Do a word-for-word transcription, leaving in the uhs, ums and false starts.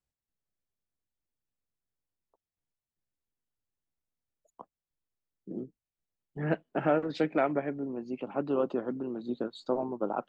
انا بشكل عام بحب المزيكا لحد دلوقتي، بحب المزيكا بس طبعا ما بلعبش